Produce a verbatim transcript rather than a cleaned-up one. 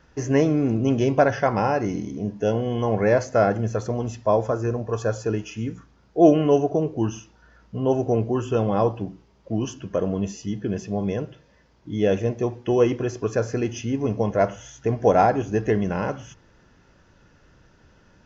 nem ninguém para chamar, e então não resta à administração municipal fazer um processo seletivo ou um novo concurso. Um novo concurso é um alto custo para o município nesse momento, e a gente optou aí por esse processo seletivo em contratos temporários determinados.